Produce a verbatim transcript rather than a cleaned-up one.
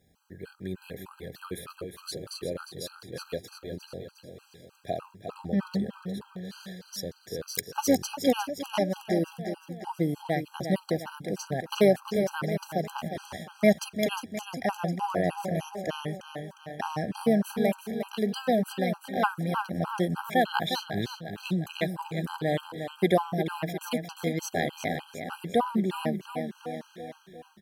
mindre fler för så att hur de har